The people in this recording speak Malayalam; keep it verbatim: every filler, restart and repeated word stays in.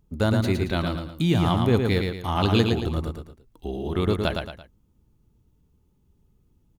ദാനം ചെയ്തിട്ടാണ് ഈ ആമ്പയൊക്കെ ആളുകളെ കൂട്ടുന്നത്. ഓരോരോ തട